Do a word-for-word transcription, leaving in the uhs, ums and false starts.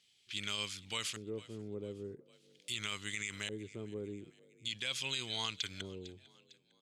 You know, if boyfriend, girlfriend, whatever, you know, if you're gonna get married to somebody, you definitely want to know